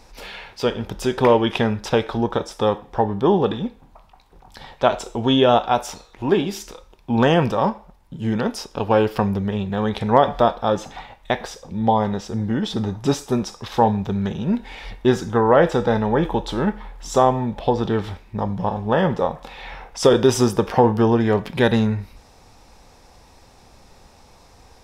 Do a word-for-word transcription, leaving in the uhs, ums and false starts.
So in particular, we can take a look at the probability that we are at least lambda units away from the mean. Now we can write that as x minus mu, so the distance from the mean, is greater than or equal to some positive number lambda. So this is the probability of getting